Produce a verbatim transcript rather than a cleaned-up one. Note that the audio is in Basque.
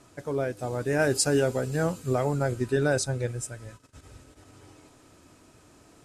Karakola eta barea etsaiak baino lagunak direla esan genezake.